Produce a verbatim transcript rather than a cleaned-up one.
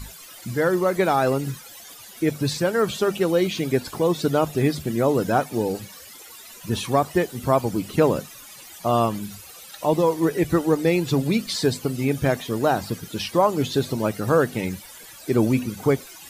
very rugged island. If the center of circulation gets close enough to Hispaniola, that will disrupt it and probably kill it. Um, although if it remains a weak system, the impacts are less. If it's a stronger system like a hurricane, it'll weaken quick